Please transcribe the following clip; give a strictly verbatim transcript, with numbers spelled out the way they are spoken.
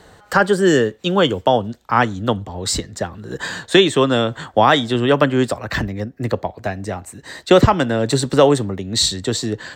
他就是因为有帮我阿姨弄保险这样子，所以说呢，我阿姨就说要不然就去找他看那个那个保单这样子。结果他们呢，就是不知道为什么临时就是